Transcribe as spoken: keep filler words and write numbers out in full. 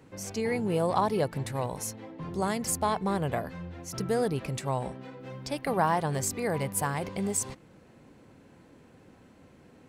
steering wheel audio controls, blind spot monitor, stability control. Take a ride on the spirited side in this